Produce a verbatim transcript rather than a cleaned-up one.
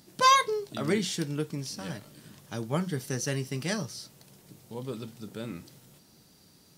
Pardon? You I really shouldn't look inside. Yeah. I wonder if there's anything else. What about the, the bin?